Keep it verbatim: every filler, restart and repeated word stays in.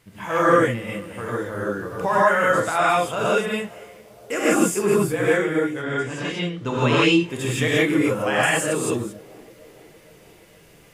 her and, and her, her partner, her spouse, husband. It was it was very very very touching. The way the trajectory of the last episode was